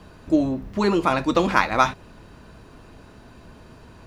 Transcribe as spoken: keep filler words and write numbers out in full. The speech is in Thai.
กูพูดให้มึงฟังแล้วกูต้องหายแล้วปะ